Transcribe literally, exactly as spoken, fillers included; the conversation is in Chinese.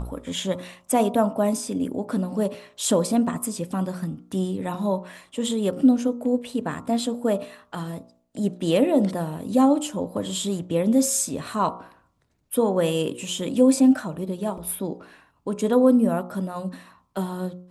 或者是在一段关系里，我可能会首先把自己放得很低，然后就是也不能说孤僻吧，但是会呃以别人的要求或者是以别人的喜好作为就是优先考虑的要素。我觉得我女儿可能。呃。